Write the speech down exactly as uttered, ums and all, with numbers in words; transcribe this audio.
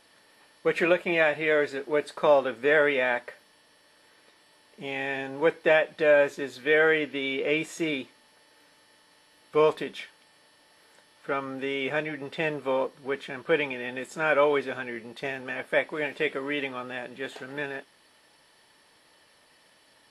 What you're looking at here is what's called a variac, and what that does is vary the A C voltage from the one hundred ten volt, which I'm putting it in. It's not always one hundred ten. Matter of fact, we're going to take a reading on that in just a minute.